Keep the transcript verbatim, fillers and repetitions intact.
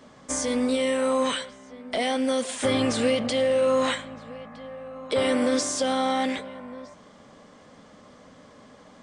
In you and the things we do in the sun.